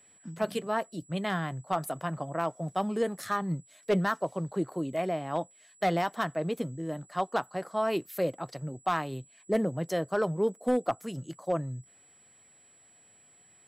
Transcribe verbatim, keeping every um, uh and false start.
เพราะคิดว่าอีกไม่นานความสัมพันธ์ของเราคงต้องเลื่อนขั้นเป็นมากกว่าคนคุยๆได้แล้วแต่แล้วผ่านไปไม่ถึงเดือนเขากลับค่อยๆเฟดออกจากหนูไปและหนูมาเจอเขาลงรูปคู่กับผู้หญิงอีกคน